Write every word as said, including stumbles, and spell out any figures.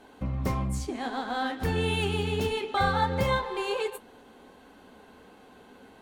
请你把